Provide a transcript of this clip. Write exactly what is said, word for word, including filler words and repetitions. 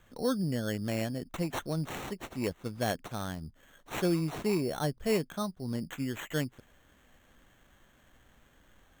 ordinary man, it takes one sixtieth of that time. So you see, I pay a compliment to your strength.